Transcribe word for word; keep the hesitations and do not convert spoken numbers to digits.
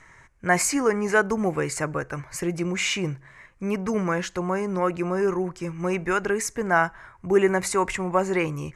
Носила, не задумываясь об этом, среди мужчин, не думая, что мои ноги, мои руки, мои бедра и спина были на всеобщем обозрении,